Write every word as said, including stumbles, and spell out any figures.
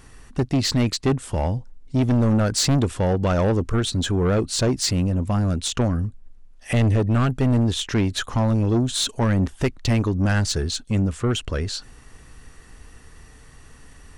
That these snakes did fall, even though not seen to fall by all the persons who were out sightseeing in a violent storm, and had not been in the streets crawling loose or in thick tangled masses in the first place.